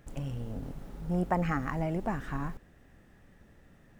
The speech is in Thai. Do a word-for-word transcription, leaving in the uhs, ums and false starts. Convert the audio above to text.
เอ๊ะมีปัญหาอะไรหรือเปล่าคะ